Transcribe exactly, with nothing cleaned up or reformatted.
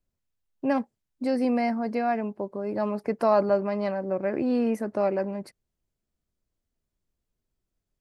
No, yo sí me dejo llevar un poco, digamos que todas las mañanas lo reviso, todas las noches.